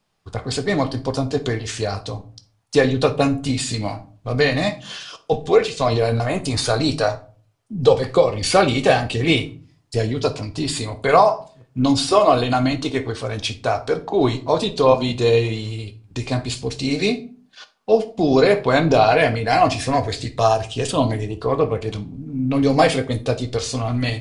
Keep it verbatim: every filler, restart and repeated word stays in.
Questa qui è molto importante per il fiato, ti aiuta tantissimo, va bene? Oppure ci sono gli allenamenti in salita, dove corri in salita e anche lì ti aiuta tantissimo, però non sono allenamenti che puoi fare in città, per cui o ti trovi dei, dei campi sportivi, oppure puoi andare a Milano, ci sono questi parchi, adesso non me li ricordo perché non non li ho mai frequentati personalmente.